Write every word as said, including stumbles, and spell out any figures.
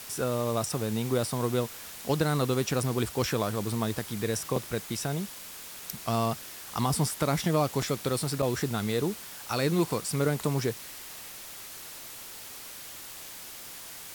Vaso Weddingu. Ja som robil od rána do večera, sme boli v košelách, lebo sme mali taký dress code predpísaný. Uh, a mal som strašne veľa košel, ktoré som si dal ušiť na mieru, ale jednoducho smerujem k tomu, že